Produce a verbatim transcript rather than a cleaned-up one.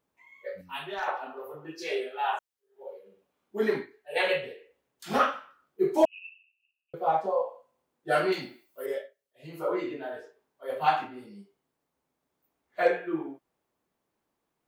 Ada and the chair last. William, I got it. The part of Yamin, or him for waiting at it, or your party being. Hello.